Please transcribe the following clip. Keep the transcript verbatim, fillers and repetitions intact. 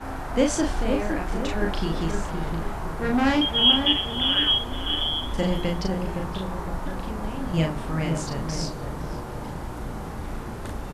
This affair of the turkey he's seen remind that had been delivered. Him, for instance.